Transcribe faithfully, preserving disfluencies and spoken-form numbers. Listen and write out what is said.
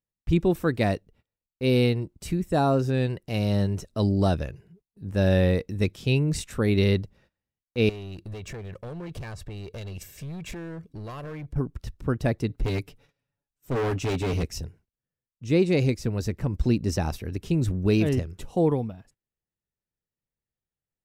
people forget in two thousand eleven, the the Kings traded a they traded Omri Caspi and a future lottery pr- protected pick for J J Hickson. J J Hickson was a complete disaster. The Kings waived a him. Total mess.